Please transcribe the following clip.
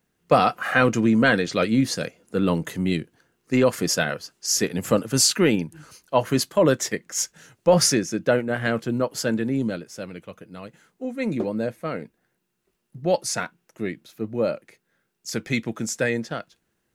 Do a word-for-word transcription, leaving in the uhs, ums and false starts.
But how do we manage, like you say, the long commute, the office hours, sitting in front of a screen, office politics, bosses that don't know how to not send an email at seven o'clock at night or ring you on their phone, WhatsApp groups for work so people can stay in touch?